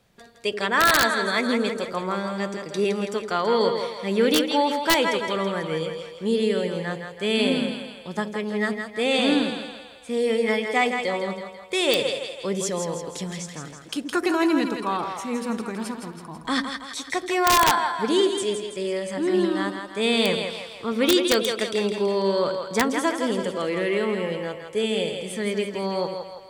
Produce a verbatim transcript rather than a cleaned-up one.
てからそのアニメとか漫画とかゲームとかをよりこう深いところまで見るようになって、うん、オタクになって、うん、声優になりたいって思ってオーディションを受けました。きっかけのアニメとか声優さんとかいらっしゃったんですか？あ、きっかけはブリーチっていう作品があって、うんまあ、ブリーチをきっかけにこうジャンプ作品とかをいろいろ読むようになって、でそれでこ